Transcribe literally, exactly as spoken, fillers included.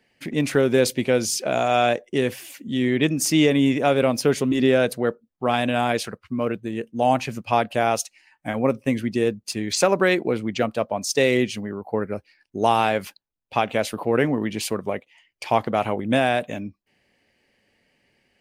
intro this because uh, if you didn't see any of it on social media, it's where Ryan and I sort of promoted the launch of the podcast. And one of the things we did to celebrate was we jumped up on stage and we recorded a live podcast recording where we just sort of like talk about how we met and